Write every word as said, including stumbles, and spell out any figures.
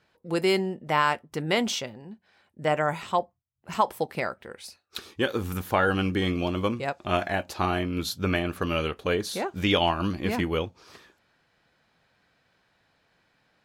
within that dimension that are help helpful characters. Yeah, the fireman being one of them. Yep. Uh, at times, the man from another place. Yeah. The arm, if yeah. you will.